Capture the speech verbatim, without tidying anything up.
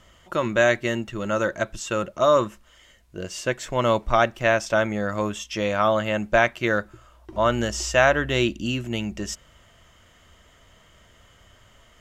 Welcome back into another episode of the six ten Podcast. I'm your host, Jay Hollihan, back here on this Saturday evening.